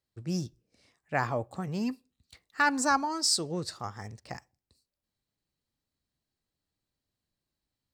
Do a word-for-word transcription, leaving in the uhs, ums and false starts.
بی رها کنیم همزمان سقوط خواهند کرد.